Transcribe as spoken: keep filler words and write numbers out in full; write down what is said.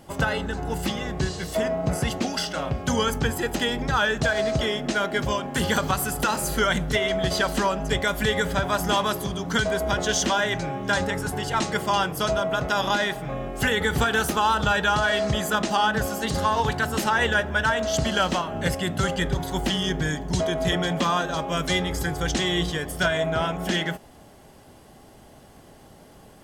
Auf deinem Profilbild befinden sich Buchstaben. Du hast bis jetzt gegen all deine Gegner gewonnen. Digga, was ist das für ein dämlicher Front? Digga, Pflegefall, was laberst du? Du könntest Patsche schreiben. Dein Text ist nicht abgefahren, sondern blatter Reifen. Pflegefall, das war leider ein mieser Part. Es ist nicht traurig, dass das Highlight mein Einspieler war. Es geht durchgehend ums Profilbild, gute Themenwahl, aber wenigstens verstehe ich jetzt deinen Namen, Pflegefall.